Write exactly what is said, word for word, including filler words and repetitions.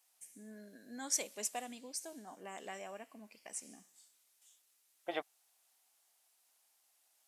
Mm, no sé, pues para mi gusto no, la, la de ahora como que casi no. Pues yo